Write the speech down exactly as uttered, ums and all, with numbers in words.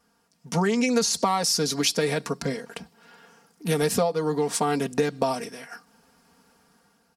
bringing the spices which they had prepared. Again, they thought they were going to find a dead body there.